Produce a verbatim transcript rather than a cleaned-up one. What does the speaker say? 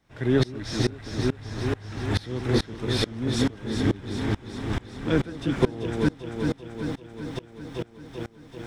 Это типа